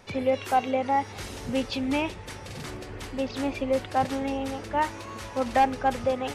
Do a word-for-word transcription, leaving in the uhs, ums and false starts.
select कर लेना है, बीच में बीच में सिलेक्ट कर लेने का और डन कर देने